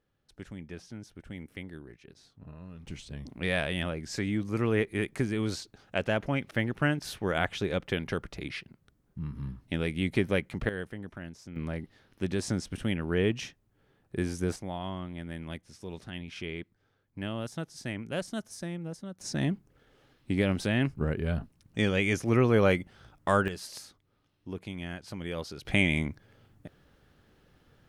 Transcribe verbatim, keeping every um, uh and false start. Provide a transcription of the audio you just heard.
It's between distance, between finger ridges. Oh, interesting. Yeah, you know, like, so you literally, because it, it was, at that point, fingerprints were actually up to interpretation. Mm-hmm. You know, like, you could, like, compare fingerprints, and, like, the distance between a ridge is this long, and then, like, this little tiny shape. No, that's not the same. That's not the same. That's not the same. You get what I'm saying? Right, yeah. Yeah, like, it's literally like artists looking at somebody else's painting